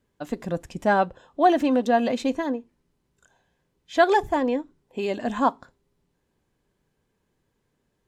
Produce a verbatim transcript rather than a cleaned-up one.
فكرة كتاب ولا في مجال لأي شيء ثاني. الشغلة الثانية هي الإرهاق.